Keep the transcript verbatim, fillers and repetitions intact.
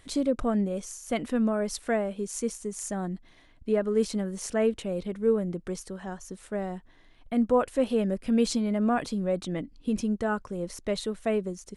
Richard upon this sent for Maurice Frere, his sister's son. The abolition of the slave trade had ruined the Bristol house of Frere, and bought for him a commission in a marching regiment, hinting darkly of special favours to